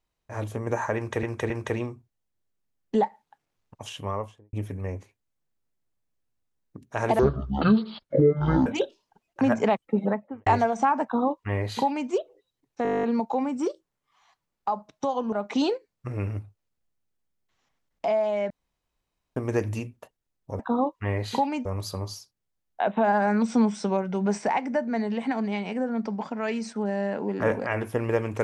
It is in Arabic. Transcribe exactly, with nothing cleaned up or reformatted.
هل الفيلم ده حريم كريم كريم كريم؟ لا. معرفش معرفش يجي في دماغي. هل الفيلم كوميدي. كوميدي، ه- ركز ركز، انا ماشي بساعدك اهو. ماشي. كوميدي، فيلم كوميدي، ابطال راكين. مم. آه الفيلم ده جديد ولا؟ اهو. ماشي، كوميدي. ده نص نص. فنص نص برضو، بس اجدد من اللي احنا قلنا، يعني اجدد من طباخ الريس و... وال... هل هل الفيلم ده من